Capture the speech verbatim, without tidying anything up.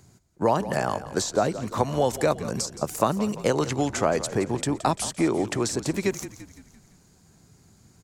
Right now, the state and Commonwealth governments are funding eligible tradespeople to upskill to a certificate